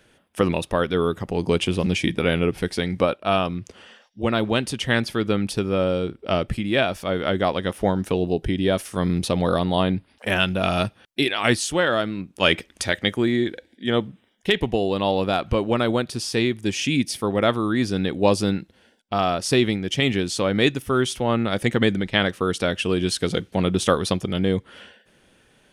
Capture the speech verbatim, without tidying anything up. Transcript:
for the most part. There were a couple of glitches on the sheet that I ended up fixing, but um, when I went to transfer them to the uh, P D F, I, I got like a form fillable P D F from somewhere online, and uh, you know, I swear I'm like technically, you know, capable and all of that, but when I went to save the sheets, for whatever reason, it wasn't uh, saving the changes. So I made the first one. I think I made the mechanic first, actually, just because I wanted to start with something I knew.